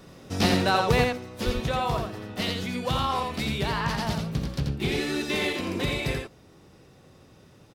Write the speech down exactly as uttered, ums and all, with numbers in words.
And I wept for joy as you walked the aisle. You didn't mean